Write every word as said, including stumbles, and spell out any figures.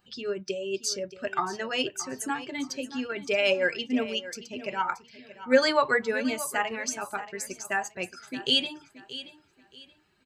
you a day to put on the weight, so it's not going to take you a day or even a week to take it off. Really what we're doing is setting ourselves up for success by creating